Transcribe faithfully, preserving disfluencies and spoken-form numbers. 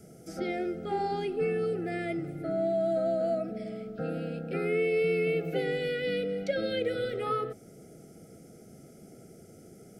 Simple human form, he even died on a